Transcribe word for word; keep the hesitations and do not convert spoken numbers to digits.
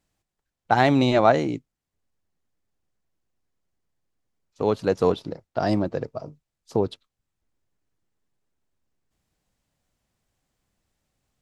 Time नहीं है भाई। सोच ले सोच ले, टाइम है तेरे पास। सोच।